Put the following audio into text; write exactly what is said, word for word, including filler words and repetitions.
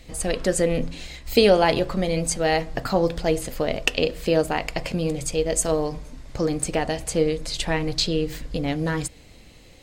So it doesn't feel like you're coming into a, a cold place of work. It feels like a community that's all pulling together to, to try and achieve, you know, nice